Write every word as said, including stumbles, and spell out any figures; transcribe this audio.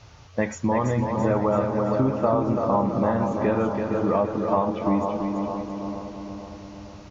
Next morning, Next morning there were two thousand armed men scattered throughout the palm trees.